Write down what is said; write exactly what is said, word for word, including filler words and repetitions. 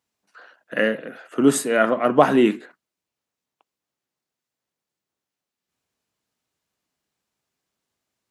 آه، فلوس أر- ارباح ليك.